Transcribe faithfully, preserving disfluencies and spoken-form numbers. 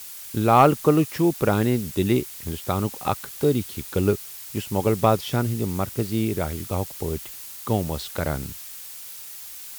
لال قلعہ چھُ پرانہِ دِلہِ ہندوستانُک اکھ تٲریخی قلعہ یُس مغل بادشاہن ہٕنٛدِ مرکزی رہائش گاہٕک پٲٹھۍ کٲم اوس کران۔